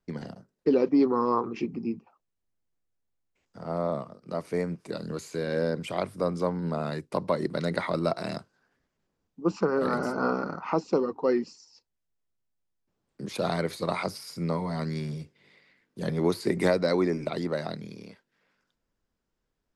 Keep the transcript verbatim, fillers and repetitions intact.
يعني. القديمة مش الجديدة. اه لا فهمت يعني، بس آه، مش عارف ده نظام آه، يتطبق يبقى ناجح ولا لأ يعني. بص يعني أنا حاسه يبقى كويس. مش عارف صراحة، حاسس ان هو يعني، يعني بص اجهاد قوي للعيبة يعني.